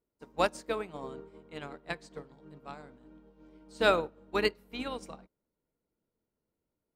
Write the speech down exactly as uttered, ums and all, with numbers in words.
of what's going on in our external environment. So what it feels like